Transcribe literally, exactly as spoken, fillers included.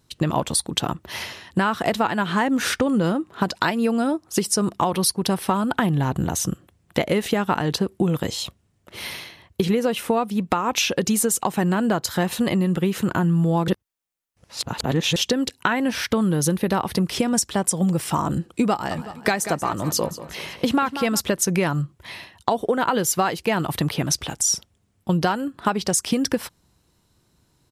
im Autoscooter. Nach etwa einer halben Stunde hat ein Junge sich zum Autoscooterfahren einladen lassen. Der elf Jahre alte Ulrich. Ich lese euch vor, wie Bartsch dieses Aufeinandertreffen in den Briefen an Morgen. Bestimmt eine Stunde sind wir da auf dem Kirmesplatz rumgefahren. Überall. Geisterbahn und so. Ich mag Kirmesplätze gern. Auch ohne alles war ich gern auf dem Kirmesplatz. Und dann habe ich das Kind gefragt,